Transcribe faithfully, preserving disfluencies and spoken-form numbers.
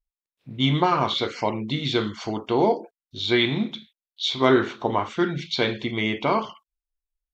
Die Maße von diesem Foto sind zwölf Komma fünf Zentimeter,